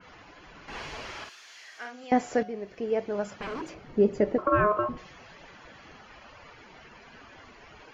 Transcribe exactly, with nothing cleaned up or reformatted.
А мне особенно приятно вас видеть, ведь это...